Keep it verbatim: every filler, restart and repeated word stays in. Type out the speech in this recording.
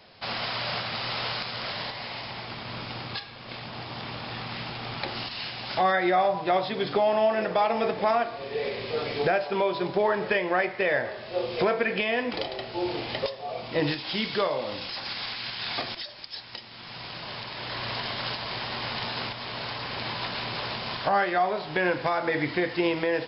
Alright, y'all. Y'all see what's going on in the bottom of the pot? That's the most important thing right there. Flip it again and just keep going. Alright, y'all. This has been in the pot maybe fifteen minutes.